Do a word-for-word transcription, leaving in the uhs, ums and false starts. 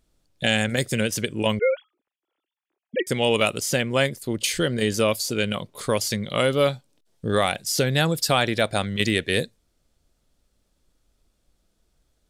and make the notes a bit longer. Make them all about the same length. We'll trim these off so they're not crossing over. Right, so now we've tidied up our MIDI a bit.